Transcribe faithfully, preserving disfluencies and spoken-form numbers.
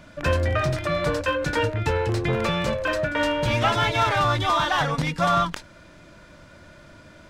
Igama nyoronyo ala rumiko